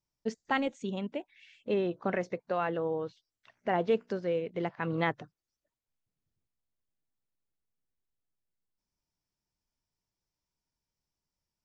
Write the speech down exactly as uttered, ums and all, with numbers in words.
es tan exigente eh, con respecto a los trayectos de, de la caminata.